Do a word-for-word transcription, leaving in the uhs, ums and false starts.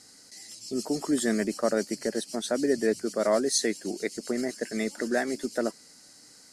In conclusione ricordati che il responsabile delle tue parole sei tu e che puoi mettere nei problemi tutta la